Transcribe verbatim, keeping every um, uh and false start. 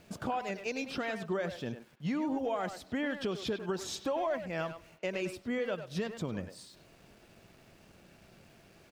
caught in any transgression, you who are spiritual should restore him in a spirit of gentleness.